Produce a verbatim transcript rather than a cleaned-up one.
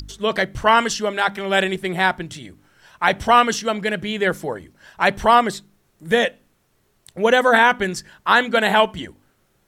Look, I promise you I'm not going to let anything happen to you. I promise you I'm going to be there for you. I promise that whatever happens, I'm going to help you.